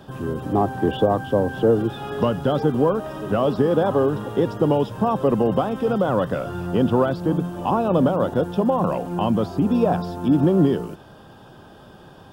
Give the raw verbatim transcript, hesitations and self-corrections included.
Knock your socks off service. But does it work? Does it ever? It's the most profitable bank in America. Interested? Eye on America tomorrow on the C B S Evening News.